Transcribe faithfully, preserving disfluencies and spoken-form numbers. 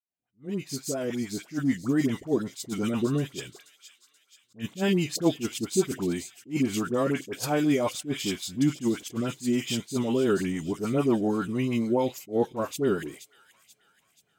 Many societies attribute great importance to the number mentioned. In Chinese culture specifically, eight is regarded as highly auspicious due to its pronunciation similarity with another word meaning wealth or prosperity.